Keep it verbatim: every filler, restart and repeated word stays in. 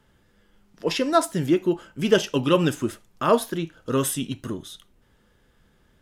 W osiemnastym wieku widać ogromny wpływ Austrii, Rosji i Prus.